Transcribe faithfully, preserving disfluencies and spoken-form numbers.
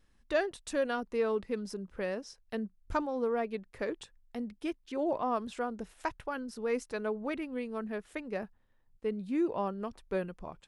Don't turn out the old hymns and prayers, and pummel the ragged coat, and get your arms round the fat one's waist and a wedding ring on her finger, then you are not Bonaparte.